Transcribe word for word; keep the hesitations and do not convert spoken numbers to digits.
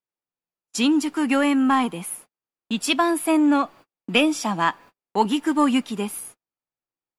新宿御苑前です。いちばん線の電車は荻窪行きです。